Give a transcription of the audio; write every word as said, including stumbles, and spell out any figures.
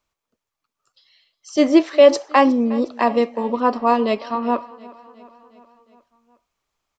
Sidi Fredj Alimi avait pour bras droit le grand Ramazan Abubacar.